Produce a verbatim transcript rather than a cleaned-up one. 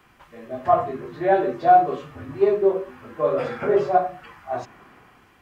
en la parte industrial, echando, suspendiendo en todas las empresas.